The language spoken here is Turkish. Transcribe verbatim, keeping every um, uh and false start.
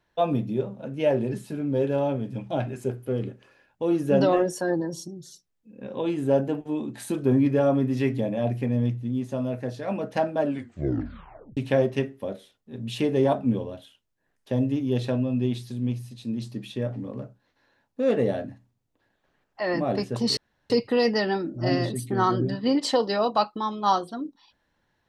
devam ediyor. Diğerleri sürünmeye devam ediyor. Maalesef böyle. O yüzden Doğru de söylüyorsunuz. e, o yüzden de bu kısır döngü devam edecek yani. Erken emekli insanlar kaçacak ama tembellik var. Şikayet hep var. E, Bir şey de yapmıyorlar. Kendi yaşamlarını değiştirmek için de işte bir şey yapmıyorlar. Böyle yani. Evet, pek Maalesef. teşekkür ederim Ben e, teşekkür Sinan. ederim. Zil çalıyor, bakmam lazım.